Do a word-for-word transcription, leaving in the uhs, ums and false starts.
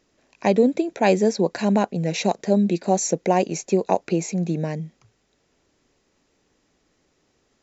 I don't think prices will come up in the short term because supply is still outpacing demand